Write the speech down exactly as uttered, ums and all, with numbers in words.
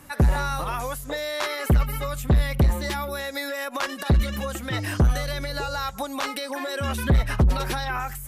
होश में सब सोच में कैसे आओ एमी वे बनता के पोच में अंधेरे में लाला अपन बन के घूमे रोशनी अपना खाया हक